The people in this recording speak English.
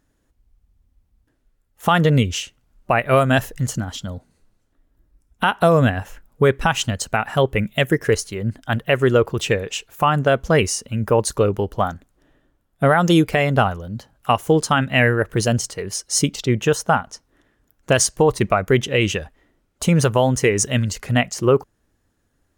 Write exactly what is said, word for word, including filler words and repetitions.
Find a Niche by O M F International. At O M F, we're passionate about helping every Christian and every local church find their place in God's global plan. Around the U K and Ireland, our full-time area representatives seek to do just that. They're supported by Bridge Asia, teams of volunteers aiming to connect local